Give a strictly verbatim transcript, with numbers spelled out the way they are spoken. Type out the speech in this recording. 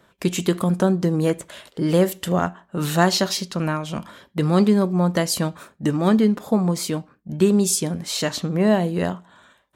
que tu te contentes de miettes, lève-toi, va chercher ton argent, demande une augmentation, demande une promotion, démissionne, cherche mieux ailleurs.